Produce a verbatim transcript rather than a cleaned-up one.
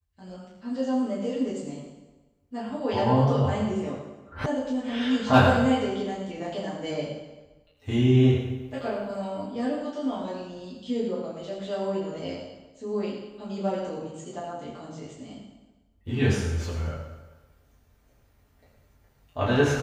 あの、患者さんも寝てるんですね。だからほぼやることないんあですよ。た時のためにあ、はいは人がいないといけないっていうだけなんで、い。へえ、だからこのやることの割に給料がめちゃくちゃ多いので、すごい神バイトを見つけたなという感じですね。いいですね、それ。あれです